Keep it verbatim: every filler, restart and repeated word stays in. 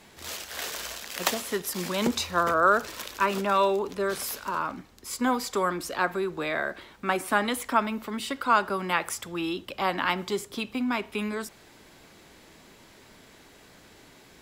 I guess it's winter. I know there's um, snowstorms everywhere. My son is coming from Chicago next week, and I'm just keeping my fingers